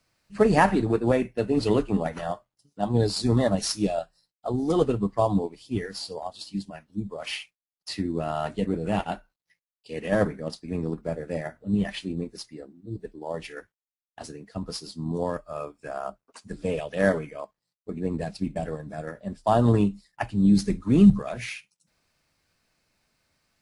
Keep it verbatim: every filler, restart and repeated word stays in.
pretty happy with the way that things are looking right now. Now I'm going to zoom in. I see a, a little bit of a problem over here, so I'll just use my blue brush to uh, get rid of that. Okay, there we go. It's beginning to look better there. Let me actually make this be a little bit larger as it encompasses more of the, the veil. There we go. We're getting that to be better and better. And finally, I can use the green brush